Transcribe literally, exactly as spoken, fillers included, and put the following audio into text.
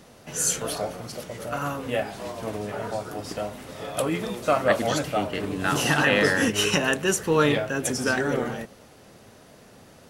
First off and stuff like that. Um, yeah, totally unblockable stuff. Oh, you even thought about I could just take it and not yeah, care. Yeah, at this point, yeah. that's it's exactly right.